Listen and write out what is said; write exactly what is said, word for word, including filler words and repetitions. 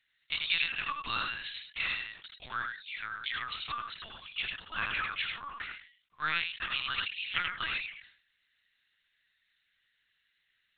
and you get into a bus, and, or you're irresponsible, and you get a blackout drunk, right? I mean, like, these are, like,